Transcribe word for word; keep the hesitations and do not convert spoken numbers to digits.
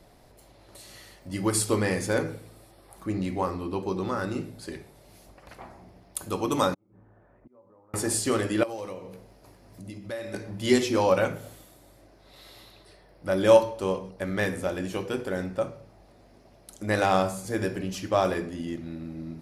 di questo mese, quindi quando? Dopodomani? Sì, dopodomani io avrò una sessione di lavoro di ben dieci ore, dalle otto e mezza alle diciotto e trenta, nella sede principale di,